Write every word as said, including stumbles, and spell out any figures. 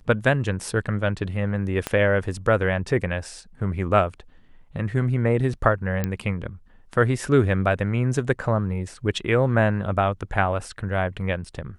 But vengeance circumvented him in the affair of his brother Antigonus, whom he loved, and whom he made his partner in the kingdom. For he slew him by the means of the calumnies which ill men about the palace contrived against him.